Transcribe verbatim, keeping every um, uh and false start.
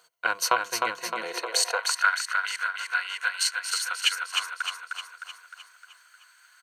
and something in made him step back from even the naiveness of such a logic.